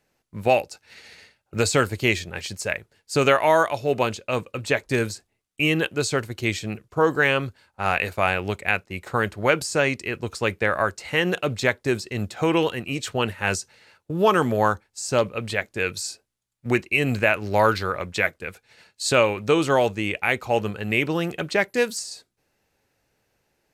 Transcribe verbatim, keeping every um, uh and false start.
vault, the certification, I should say. So there are a whole bunch of objectives in the certification program. Uh, if I look at the current website, it looks like there are ten objectives in total, and each one has one or more sub-objectives within that larger objective. So those are all the, I call them enabling objectives.